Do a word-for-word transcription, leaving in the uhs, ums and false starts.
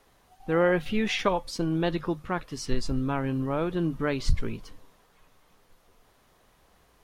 There are a few shops and medical practices on Marion Road and Bray Street.